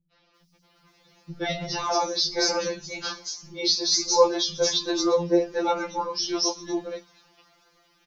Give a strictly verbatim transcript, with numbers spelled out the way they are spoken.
Menjava d'esquerra Argentina, ni se situa després del bloqueig de la Revolució d'Octubre.